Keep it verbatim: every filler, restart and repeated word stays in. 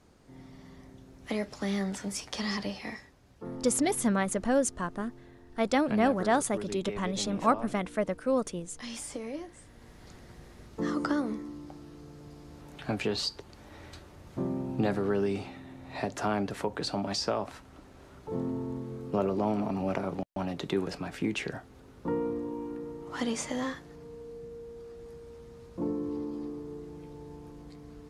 What are your plans once you get out of here? Dismiss him, I suppose, Papa. I don't I know what else I could do to punish him or prevent further cruelties. Are you serious? How come? I've just never really had time to focus on myself, let alone on what I wanted to do with my future. Why do you say that?